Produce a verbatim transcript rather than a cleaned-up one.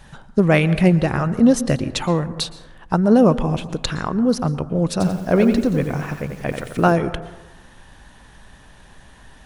The rain came down in a steady torrent, and the lower part of the town was under water owing to the river having overflowed.